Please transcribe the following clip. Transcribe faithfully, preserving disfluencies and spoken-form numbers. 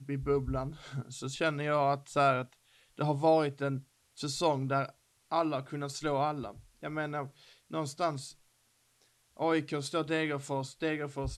i bubblan så känner jag att, så här, att det har varit en säsong där alla har kunnat slå alla. Jag menar, någonstans A I K står Degerfors, Degerfors